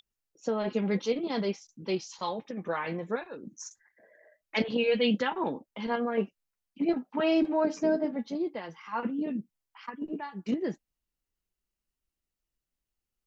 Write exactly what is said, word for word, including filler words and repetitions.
So, like, in Virginia, they s they salt and brine the roads, and here they don't, and I'm like, "You have way more snow than Virginia does. How do you how do you not do this?"